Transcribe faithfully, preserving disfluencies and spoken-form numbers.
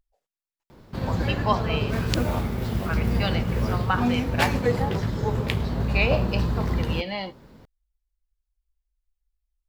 o tipos de religiones que son más de prácticas que estos que vienen